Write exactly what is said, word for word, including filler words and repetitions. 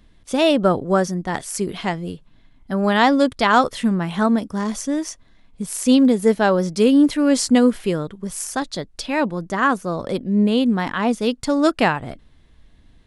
Say, but wasn't that suit heavy? And when I looked out through my helmet glasses, it seemed as if I was digging through a snowfield with such a terrible dazzle it made my eyes ache to look at it.